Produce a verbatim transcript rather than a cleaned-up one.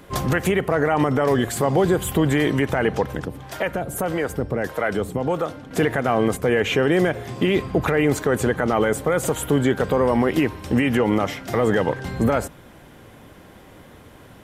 В эфире программа «Дороги к свободе», в студии Виталий Портников. Это совместный проект «Радио Свобода», телеканала «Настоящее время» и украинского телеканала «Эспрессо», в студии которого мы и ведем наш разговор. Здравствуйте.